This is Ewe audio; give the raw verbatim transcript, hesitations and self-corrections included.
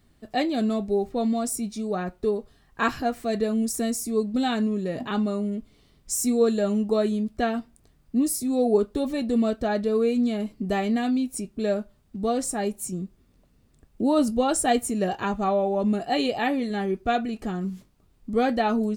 Enye nɔbo ƒe mɔ si dzi wòato axe fe ɖe ŋusẽ siwo gblẽa nu le ame ŋu siwo le ŋgɔ yim ta. Nu siwo wòto vɛ dometɔ aɖewoe nye Dynamite kple Bauxite. Wolds-Bauxite le aʋawɔwɔ me eye Ireland Republican Brotherhood